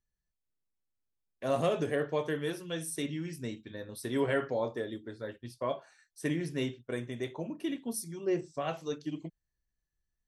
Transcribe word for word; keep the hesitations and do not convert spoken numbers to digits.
Aham, do Harry Potter mesmo, mas seria o Snape, né? Não seria o Harry Potter ali, o personagem principal, seria o Snape, para entender como que ele conseguiu levar tudo aquilo.